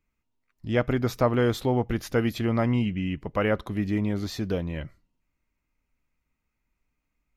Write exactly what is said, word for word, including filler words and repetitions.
Я предоставляю слово представителю Намибии по порядку ведения заседания.